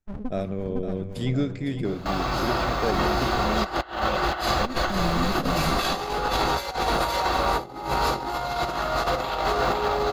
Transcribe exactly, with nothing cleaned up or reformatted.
あの、神宮球場に連れてきたい。